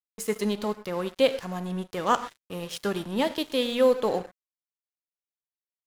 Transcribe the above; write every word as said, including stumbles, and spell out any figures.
適切にとっておいて、たまに見ては、えー、一人にやけていようと